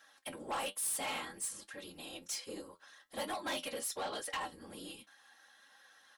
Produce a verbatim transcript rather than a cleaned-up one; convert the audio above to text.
And White Sands is a pretty name too, but I don't like it as well as Avonlea.